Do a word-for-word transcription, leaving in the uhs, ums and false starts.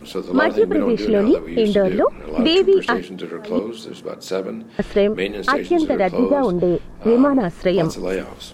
మధ్యప్రదేశ్లోని ఇండోర్లో దేవి ఆశ్రయం అత్యంత రద్దీగా ఉండే విమానాశ్రయం.